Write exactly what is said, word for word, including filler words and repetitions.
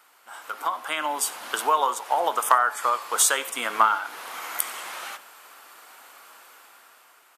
The pump panels, as well as all of the fire truck, with safety in mind.